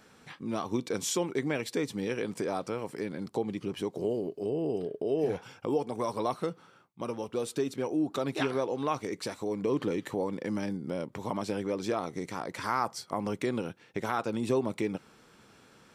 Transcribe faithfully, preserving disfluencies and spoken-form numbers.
Nou goed, en soms, ik merk steeds meer in het theater of in, in comedyclubs ook, oh, oh, oh. Ja. Er wordt nog wel gelachen, maar er wordt wel steeds meer, oeh, kan ik hier ja. wel om lachen? Ik zeg gewoon doodleuk, gewoon in mijn uh, programma zeg ik wel eens, ja, ik, ik haat andere kinderen. Ik haat er niet zomaar kinderen.